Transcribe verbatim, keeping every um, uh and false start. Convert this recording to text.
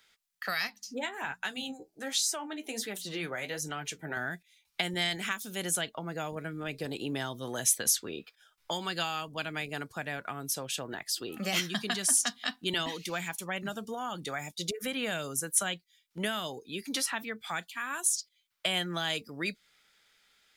correct? Yeah. I mean, there's so many things we have to do, right, as an entrepreneur. And then half of it is like, oh my God, what am I going to email the list this week? Oh my God, what am I going to put out on social next week? Yeah. And you can just, you know, do I have to write another blog? Do I have to do videos? It's like, no, you can just have your podcast and like re